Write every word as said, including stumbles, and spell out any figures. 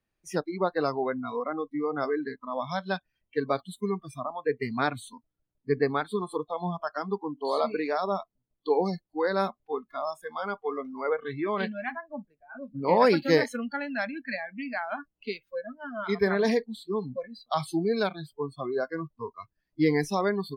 iniciativa que la gobernadora nos dio en Abel de trabajarla, que el Back to School lo empezáramos desde marzo. Desde marzo nosotros estamos atacando con todas sí. las brigadas, dos escuelas por cada semana, por las nueve regiones. Y no era tan complicado. No, era y que hacer un calendario y crear brigadas que fueran a... Y a tener la ejecución, asumir la responsabilidad que nos toca. Y en esa vez nosotros